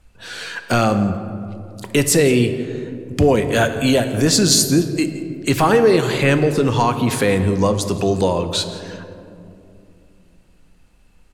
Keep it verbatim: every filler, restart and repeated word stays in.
Um, it's a, boy, uh, yeah, this is, this, if I'm a Hamilton hockey fan who loves the Bulldogs,